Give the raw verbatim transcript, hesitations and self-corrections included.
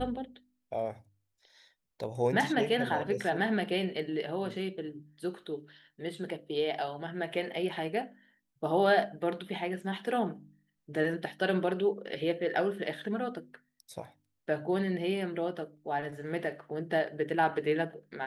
برضه. اه. طب هو انت مهما كان شايفه ان على فكرة، اساسا. مهما كان اللي هو مم. شايف ال- زوجته مش مكفياه، او مهما كان اي حاجة، فهو برضو في حاجة اسمها احترام. ده لازم تحترم برضو، هي في الاول في الاخر مراتك. صح. فكون ان هي مراتك وعلى ذمتك، وانت بتلعب بديلك